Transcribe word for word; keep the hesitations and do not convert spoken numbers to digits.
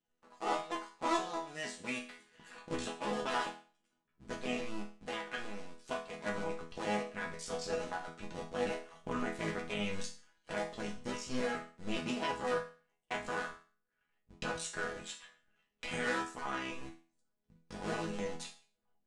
on this week, which is all about the game that, I mean, fuck it, everyone could play it, and I could still say that other people played it. One of my favorite games that I played this year, maybe ever, ever. Duck Scourge. Terrifying, brilliant,